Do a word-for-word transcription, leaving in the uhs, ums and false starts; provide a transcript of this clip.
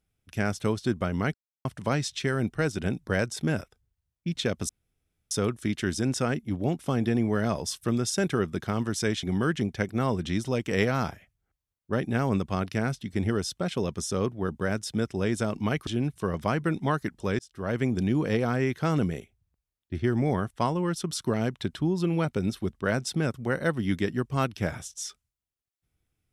podcast hosted by Microsoft Vice Chair and President Brad Smith. Each episode features insight you won't find anywhere else from the center of the conversation, emerging technologies like A I. Right now in the podcast, you can hear a special episode where Brad Smith lays out Microsoft's vision for a vibrant marketplace driving the new A I economy. To hear more, follow or subscribe to Tools and Weapons with Brad Smith wherever you get your podcasts.